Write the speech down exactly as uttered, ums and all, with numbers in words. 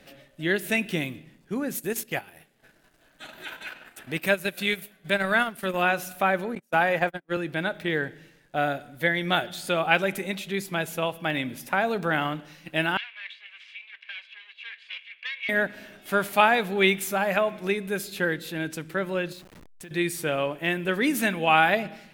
you're thinking, who is this guy? Because if you've been around for the last five weeks, I haven't really been up here uh, very much. So I'd like to introduce myself. My name is Tyler Brown, and I'm actually the senior pastor of the church. So if you've been here for five weeks, I help lead this church, and it's a privilege to do so. And the reason why